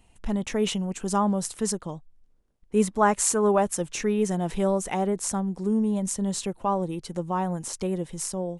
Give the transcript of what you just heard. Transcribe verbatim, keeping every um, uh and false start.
penetration which was almost physical. These black silhouettes of trees and of hills added some gloomy and sinister quality to the violent state of his soul.